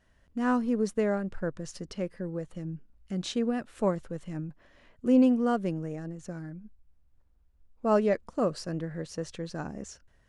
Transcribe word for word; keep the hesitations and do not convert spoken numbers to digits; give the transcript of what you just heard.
Now he was there on purpose to take her with him, and she went forth with him, leaning lovingly on his arm, while yet close under her sister's eyes.